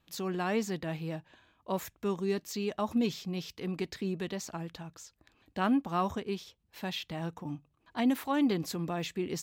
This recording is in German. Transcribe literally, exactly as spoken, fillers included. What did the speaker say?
so leise daher, oft berührt sie auch mich nicht im Getriebe des Alltags. Dann brauche ich Verstärkung. Eine Freundin zum Beispiel ist